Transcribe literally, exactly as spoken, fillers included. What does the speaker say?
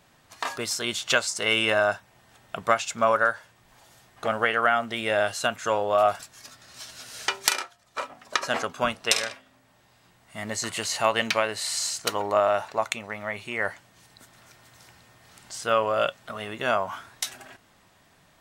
Basically, it's just a uh, a brushed motor going right around the uh, central uh, central point there, and this is just held in by this little uh, locking ring right here. So uh, away we go.